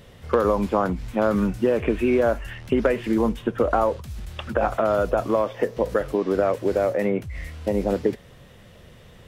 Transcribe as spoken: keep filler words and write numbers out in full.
for a long time. Um, yeah, because he uh, he basically wanted to put out that uh, that last hip hop record without without any any kind of big